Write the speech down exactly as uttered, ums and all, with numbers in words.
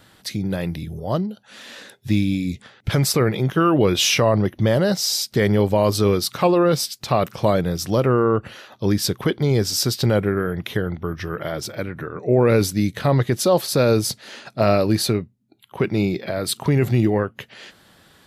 nineteen ninety-one. The penciler and inker was Sean McManus, Daniel Vazzo as colorist, Todd Klein as letterer, Elisa Quitney as assistant editor, and Karen Berger as editor. Or as the comic itself says, uh, Elisa Quitney as Queen of New York,